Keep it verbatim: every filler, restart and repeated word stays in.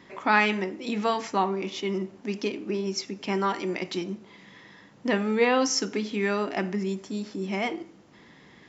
crime and evil flourish in wicked ways we cannot imagine. The real superhero ability he had?